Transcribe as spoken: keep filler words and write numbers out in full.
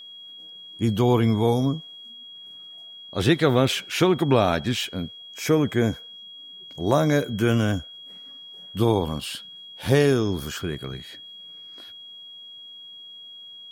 die Doring wonen. Als ik er was, zulke blaadjes en zulke lange, dunne dorens. Heel verschrikkelijk.